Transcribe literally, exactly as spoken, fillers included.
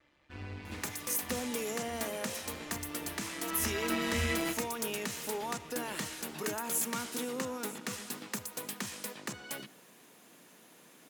Сто лет в телефоне фото, брат, смотрю.